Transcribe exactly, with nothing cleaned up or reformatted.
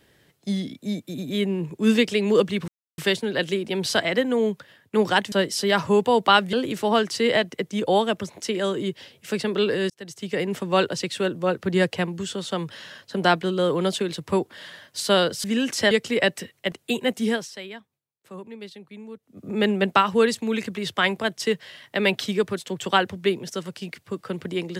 i, i, i en udvikling mod at blive professionel atlet, jamen så er det nogle, nogle ret... Så, så jeg håber jo bare vel i forhold til, at, at de er overrepræsenteret i, i for eksempel øh, statistikker inden for vold og seksuel vold på de her campuser, som, som der er blevet lavet undersøgelser på. Så, så ville det tage virkelig, at, at en af de her sager, forhåbentlig Mason Greenwood, men, men bare hurtigst muligt kan blive sprængbræt til, at man kigger på et strukturelt problem, i stedet for at kigge på, kun på de enkelte